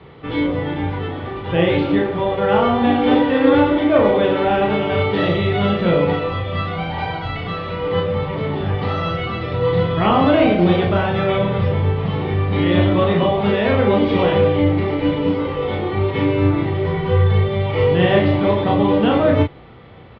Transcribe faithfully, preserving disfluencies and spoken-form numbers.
Face your corner, I'll bend left and around you go with a right and left and a heel and a toe. Promenade when you find your own. Everybody home and everyone swing. Next, go couple of numbers.